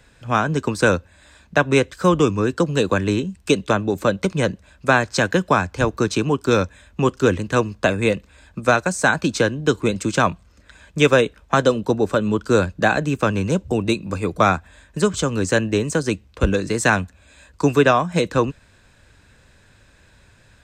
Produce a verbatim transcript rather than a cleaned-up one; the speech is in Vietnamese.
hóa nơi công sở. Đặc biệt, khâu đổi mới công nghệ quản lý, kiện toàn bộ phận tiếp nhận và trả kết quả theo cơ chế một cửa, một cửa liên thông tại huyện và các xã thị trấn được huyện chú trọng. Như vậy, hoạt động của bộ phận một cửa đã đi vào nền nếp ổn định và hiệu quả, giúp cho người dân đến giao dịch thuận lợi dễ dàng. Cùng với đó, hệ thống